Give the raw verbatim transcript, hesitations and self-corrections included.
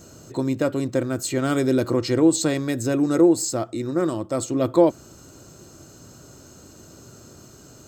Comitato Internazionale della Croce Rossa e Mezzaluna Rossa in una nota sulla COP.